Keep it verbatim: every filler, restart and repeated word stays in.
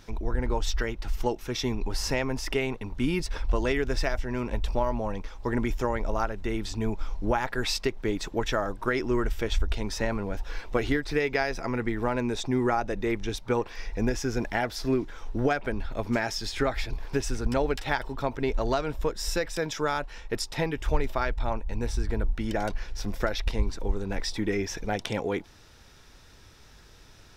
We're gonna go straight to float fishing with salmon skein and beads, but later this afternoon and tomorrow morning, we're gonna be throwing a lot of Dave's new Whacker stick baits, which are a great lure to fish for king salmon with. But here today, guys, I'm gonna be running this new rod that Dave just built, and this is an absolute weapon of mass destruction. This is a Nova Tackle Company eleven foot six inch rod. It's ten to twenty-five pound, and this is gonna beat on some fresh kings over the next two days, and I can't wait.